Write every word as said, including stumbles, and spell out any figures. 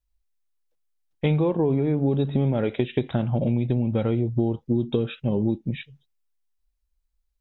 انگار رویای برد تیم مراکش که تنها امیدمون برای برد بود داشت نابود میشد.